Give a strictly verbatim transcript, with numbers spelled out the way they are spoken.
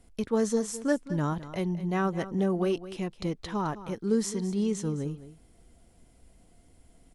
It was a slip knot, and now that no weight kept it taut, it loosened easily.